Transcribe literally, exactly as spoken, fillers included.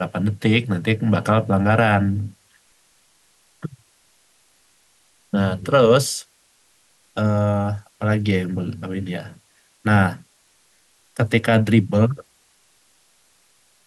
delapan detik nanti bakal pelanggaran. Nah, terus eh apalagi yang bel- apa ini ya? Nah, ketika dribble